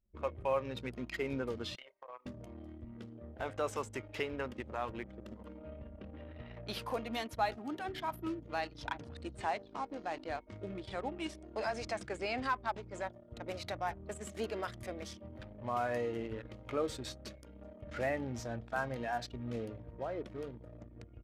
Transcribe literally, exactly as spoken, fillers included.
gefahren ist mit den Kindern oder Skifahren. Einfach das, was die Kinder und die Frau glücklich macht. Ich konnte mir einen zweiten Hund anschaffen, weil ich einfach die Zeit habe, weil der um mich herum ist. Und als ich das gesehen habe, habe ich gesagt, da bin ich dabei. Das ist wie gemacht für mich. My closest friends and family asking me, why are you doing that?